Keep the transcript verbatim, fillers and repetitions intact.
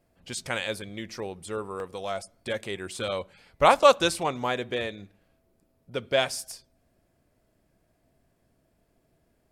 just kind of as a neutral observer of the last decade or so. But I thought this one might have been the best